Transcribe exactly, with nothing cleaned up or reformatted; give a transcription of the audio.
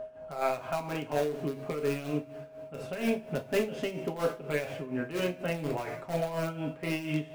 uh, how many holes we put in. The thing, the thing that seems to work the best when you're doing things like corn, peas,